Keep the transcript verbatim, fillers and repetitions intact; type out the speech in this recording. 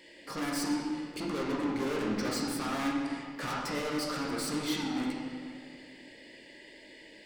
Classy, people are looking good and dressing fine, cocktails, conversation,